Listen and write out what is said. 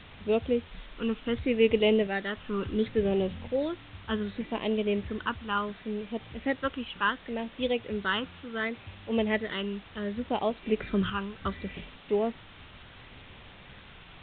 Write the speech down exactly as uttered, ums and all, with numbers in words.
wirklich. Und das Festivalgelände war dazu nicht besonders groß, also super angenehm zum Ablaufen. Es hat, es hat wirklich Spaß gemacht, direkt im Wald zu sein, und man hatte einen äh, super Ausblick vom Hang auf das Dorf.